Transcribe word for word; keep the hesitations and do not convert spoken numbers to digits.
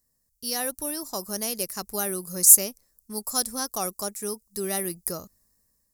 ইয়াৰ উপৰিও সঘনাই দেখা পোৱা ৰোগ হৈছে মুখত হোৱা কৰ্কট ৰোগ দুৰাৰোগ্য